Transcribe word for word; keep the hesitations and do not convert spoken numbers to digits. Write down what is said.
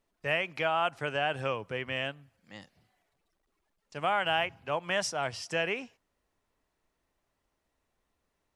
Thank God for that hope. Amen. Amen. Tomorrow night, don't miss our study.